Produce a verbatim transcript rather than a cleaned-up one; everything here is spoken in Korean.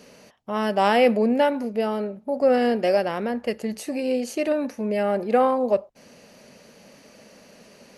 아, 나의 못난 부변 혹은 내가 남한테 들추기 싫은 부면 이런 것